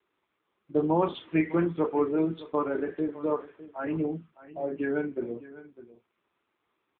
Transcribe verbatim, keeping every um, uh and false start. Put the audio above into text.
The most frequent proposals for relatives of Ainu are given below.